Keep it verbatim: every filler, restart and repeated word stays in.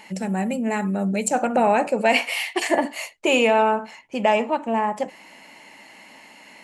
Thoải mái mình làm, ờ, mấy trò con bò ấy, kiểu vậy. Thì, ờ, thì đấy, hoặc là thậm